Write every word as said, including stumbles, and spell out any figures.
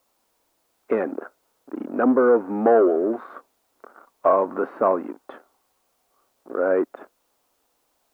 N, the number of moles of the solute, right?